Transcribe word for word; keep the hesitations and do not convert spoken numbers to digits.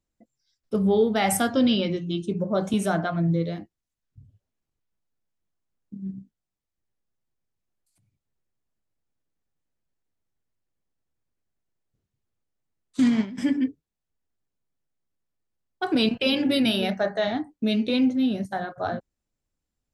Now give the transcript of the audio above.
तो वो वैसा तो नहीं है दिल्ली की, बहुत ही ज्यादा मंदिर है। हम्म। हम्म। अब मेंटेन्ड भी नहीं है, पता है, मेंटेन्ड नहीं है सारा पार्क।